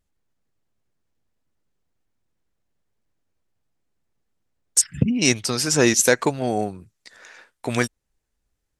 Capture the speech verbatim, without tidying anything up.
Sí, entonces ahí está como, como el